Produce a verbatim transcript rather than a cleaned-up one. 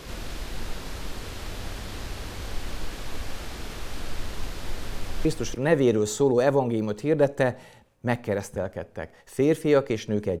Krisztus nevéről szóló evangéliumot hirdette, megkeresztelkedtek. Férfiak és nők egy.